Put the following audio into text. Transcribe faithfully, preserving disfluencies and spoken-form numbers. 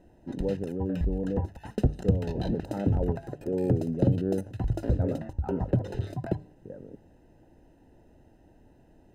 wasn't really doing it. So at the time I was still younger. Like I'm not, I'm not that old.